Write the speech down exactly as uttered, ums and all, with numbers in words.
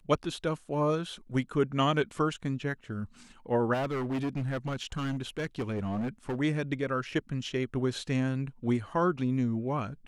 What the stuff was, we could not at first conjecture, or rather we didn't have much time to speculate on it, for we had to get our ship in shape to withstand we hardly knew what.